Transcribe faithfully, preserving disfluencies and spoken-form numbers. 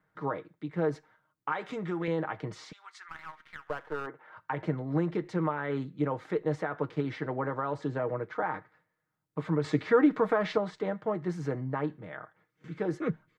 great, because I can go in, I can see what's in my healthcare record, I can link it to my, you know, fitness application or whatever else is I want to track. But from a security professional standpoint, this is a nightmare, because